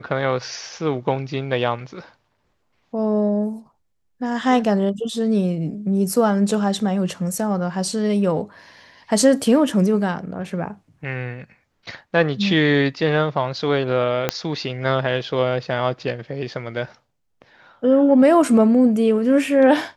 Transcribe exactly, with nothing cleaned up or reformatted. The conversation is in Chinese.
可能有四五公斤的样子。哦，那还感觉就是你你做完了之后还是蛮有成效的，还是有，还是挺有成就感的，是吧？嗯，那你嗯。去健身房是为了塑形呢，还是说想要减肥什么的？嗯，我没有什么目的，我就是